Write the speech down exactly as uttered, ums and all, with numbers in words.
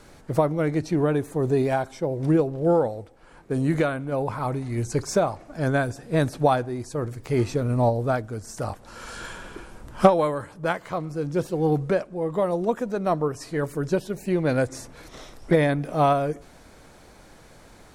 If I'm going to get you ready for the actual real world, then you got to know how to use Excel. And that's hence why the certification and all of that good stuff. However, that comes in just a little bit. We're going to look at the numbers here for just a few minutes. And uh,